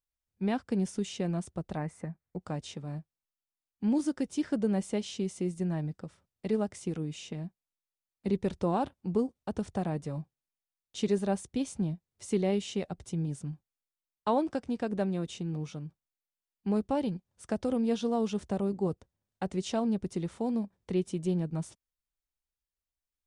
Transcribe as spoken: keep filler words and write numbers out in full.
мягко несущая нас по трассе, укачивая. Музыка, тихо доносящаяся из динамиков, релаксирующая. Репертуар был от Авторадио. Через раз песни, вселяющие оптимизм. А он как никогда мне очень нужен. Мой парень, с которым я жила уже второй год, отвечал мне по телефону третий день однословно.